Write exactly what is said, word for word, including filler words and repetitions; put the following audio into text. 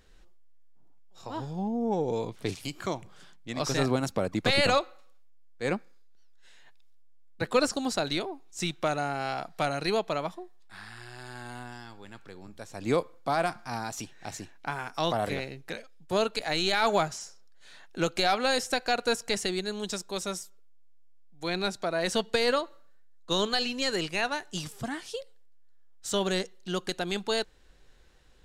Oh, Perico. Vienen o cosas sea, buenas para ti, papito. Pero... Pero... ¿Recuerdas cómo salió? ¿Sí, para, para arriba o para abajo? Ah, buena pregunta. Salió para... así, ah, así. Ah, ok. Para arriba. Porque ahí aguas. Lo que habla esta carta es que se vienen muchas cosas buenas para eso, pero con una línea delgada y frágil sobre lo que también puede...